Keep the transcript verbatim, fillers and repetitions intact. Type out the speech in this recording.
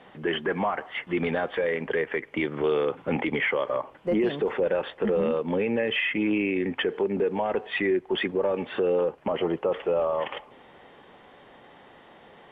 Deci de marți dimineața intră efectiv în Timișoara. De este timp. O fereastră uh-huh. mâine și începând de marți, cu siguranță majoritatea